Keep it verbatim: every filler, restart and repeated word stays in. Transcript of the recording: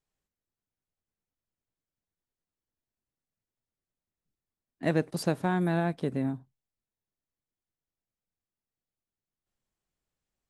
Evet, bu sefer merak ediyor.